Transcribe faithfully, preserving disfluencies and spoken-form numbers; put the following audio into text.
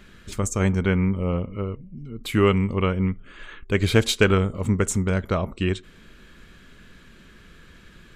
was da hinter den äh, Türen oder in der Geschäftsstelle auf dem Betzenberg da abgeht.